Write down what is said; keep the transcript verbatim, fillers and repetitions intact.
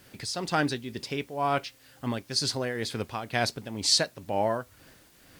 Because sometimes I do the tape watch. I'm like, this is hilarious for the podcast, but then we set the bar